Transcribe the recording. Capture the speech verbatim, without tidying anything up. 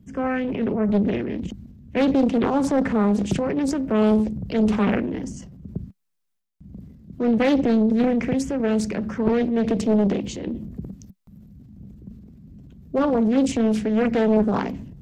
scarring, and organ damage. Vaping can also cause shortness of breath and tiredness. When vaping, you increase the risk of chronic nicotine addiction. What will you choose for your game of life?